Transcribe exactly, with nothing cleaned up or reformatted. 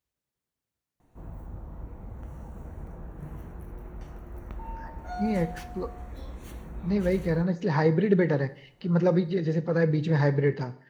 नहीं एक्सप्लो नहीं, वही कह रहा ना, इसलिए हाइब्रिड बेटर है कि मतलब अभी जै- जैसे पता है बीच में हाइब्रिड था,